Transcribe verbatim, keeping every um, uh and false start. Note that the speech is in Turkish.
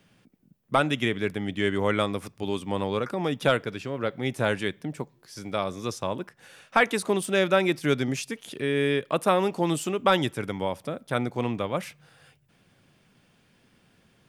Ben de girebilirdim videoya bir Hollanda futbolu uzmanı olarak ama iki arkadaşıma bırakmayı tercih ettim. Çok sizin de ağzınıza sağlık. Herkes konusunu evden getiriyor demiştik. E, Atahan'ın konusunu ben getirdim bu hafta. Kendi konum da var.